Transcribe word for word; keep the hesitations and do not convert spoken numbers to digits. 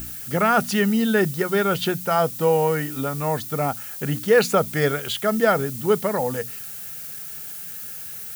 Grazie mille di aver accettato la nostra richiesta per scambiare due parole